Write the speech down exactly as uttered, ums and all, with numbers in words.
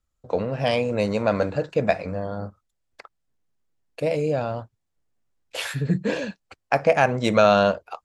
Cũng hay này, nhưng mà mình thích cái bạn ờ, cái ờ, à, cái anh gì mà